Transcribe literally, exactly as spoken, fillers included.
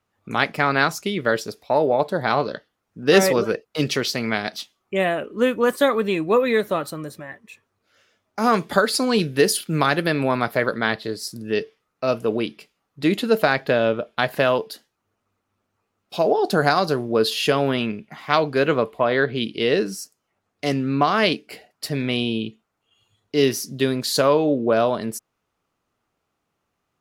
Mike Kalinowski versus Paul Walter Hauser. This right, was an interesting match. Yeah, Luke, let's start with you. What were your thoughts on this match? Um, personally, this might have been one of my favorite matches that, of the week. Due to the fact of, I felt Paul Walter Hauser was showing how good of a player he is. And Mike, to me, is doing so well in